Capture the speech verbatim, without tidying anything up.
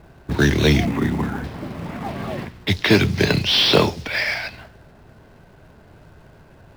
relieved we were. It could have been so bad.